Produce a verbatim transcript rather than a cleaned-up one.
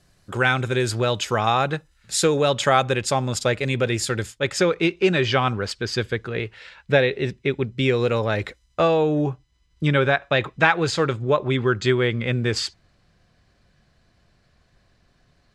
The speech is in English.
ground that is well trod, so well trod that it's almost like anybody sort of like, so in a genre specifically, that it, it, it would be a little like, oh, you know, that like that was sort of what we were doing in this